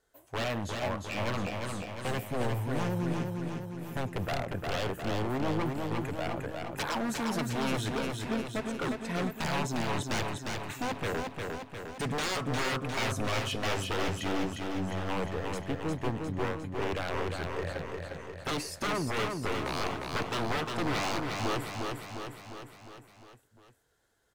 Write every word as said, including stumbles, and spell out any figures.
friends or enemies. But if you really think about it, right, if you really think about it, thousands of years ago, let's go ten thousand years back, people did not work as much as they do nowadays. People didn't work eight hours a day. They still worked a lot, but they worked a lot with